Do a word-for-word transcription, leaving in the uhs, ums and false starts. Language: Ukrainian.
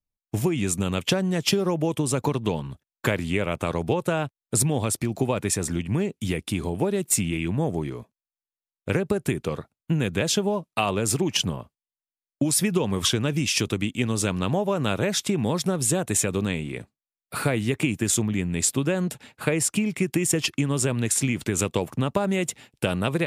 Виїзд на навчання чи роботу за кордон, кар'єра та робота, змога спілкуватися з людьми, які говорять цією мовою. Репетитор – недешево, але зручно. Усвідомивши, навіщо тобі іноземна мова, нарешті можна взятися до неї. Хай який ти сумлінний студент, хай скільки тисяч іноземних слів ти затовк на пам'ять, та навряд